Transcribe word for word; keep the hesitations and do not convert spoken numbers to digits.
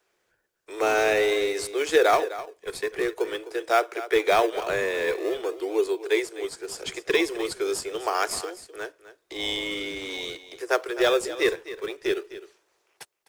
Mas, no geral, eu sempre recomendo tentar pegar uma, é, uma, duas ou três músicas, acho que três músicas assim no máximo, né? E, e tentar aprender elas inteiras, por inteiro.